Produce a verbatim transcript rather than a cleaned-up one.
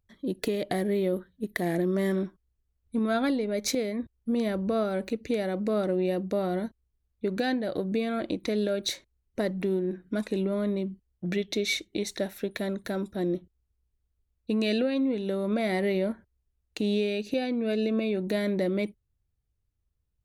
i ke aryo i kare meno i mwaka libbe acel mia aboro ki pyeraboro wiye aboro Uganda obino i te loc pa dul ma kilwongo ni British East African Company. I nge lweny wi lobo me aryo, kiyer ki anywali me Uganda me